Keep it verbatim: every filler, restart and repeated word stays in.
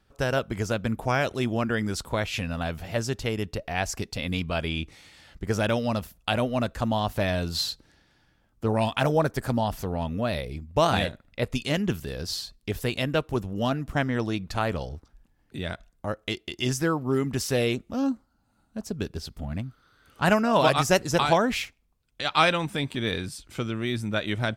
that up because I've been quietly wondering this question and I've hesitated to ask it to anybody because I don't want to I don't want to come off as the wrong I don't want it to come off the wrong way. But yeah. at the end of this, if they end up with one Premier League title, yeah, are, is there room to say, well, that's a bit disappointing? I don't know. Well, is that is that I, harsh? I don't think it is, for the reason that you've had